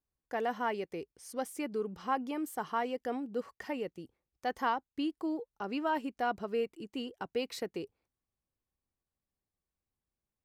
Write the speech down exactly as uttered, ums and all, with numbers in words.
कलहायते, स्वस्य दुर्भाग्यं सहायकं दुःखयति, तथा पीकू अविवाहिता भवेत् इति अपेक्षते।